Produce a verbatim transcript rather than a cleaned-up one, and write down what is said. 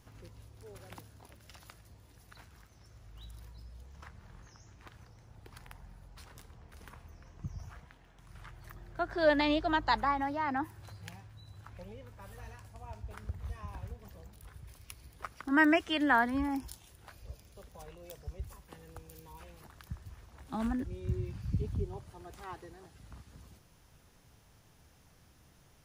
ติดโป้กันก็คือในนี้ก็มาตัดได้เนาะหญ้าเนาะตรงนี้มันตัดไม่ได้แล้วเพราะว่ามันเป็นหญ้าลูกผสมมันไม่กินเหรอนี่ไงก็ปล่อยลุยอะผมไม่ตัดมันมันน้อยอ๋อมันมีพริกขี้นกธรรมชาติด้วยนะ